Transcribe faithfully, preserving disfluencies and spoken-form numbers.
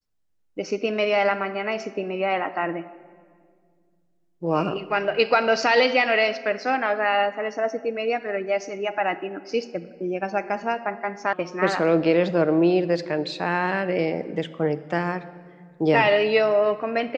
de siete y media de la mañana y siete y media de la tarde. Y Wow. cuando, y cuando sales ya no eres persona, o sea, sales a las siete y media, pero ya ese día para ti no existe, porque llegas a casa tan cansada, no haces Que nada. solo quieres dormir, descansar, eh, desconectar. Ya. Claro, yo con veinte